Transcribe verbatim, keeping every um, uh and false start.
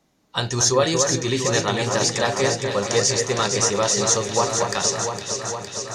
Ante usuarios que utilicen herramientas cracker de cualquier sistema que se base en software fracasa.